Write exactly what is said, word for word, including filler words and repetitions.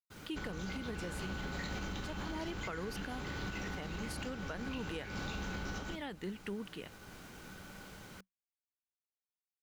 کی کمی کی وجہ سے جب ہمارے پڑوس کا فیملی اسٹور بند ہو گیا تو میرا دل ٹوٹ گیا۔